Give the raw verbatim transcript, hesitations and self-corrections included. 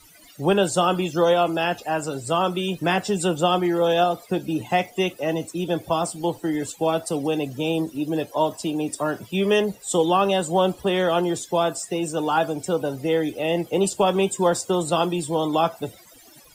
Win a Zombies Royale match as a zombie. Matches of Zombie Royale could be hectic, and it's even possible for your squad to win a game even if all teammates aren't human, so long as one player on your squad stays alive until the very end. Any squad mates who are still zombies will unlock the